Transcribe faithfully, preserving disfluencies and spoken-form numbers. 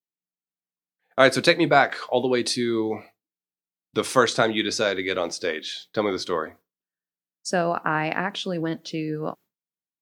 All right, so take me back all the way to the first time you decided to get on stage. Tell me the story. So I actually went to